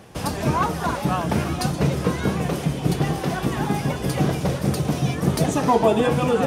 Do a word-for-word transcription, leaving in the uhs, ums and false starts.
Essa companhia, pelo jeito...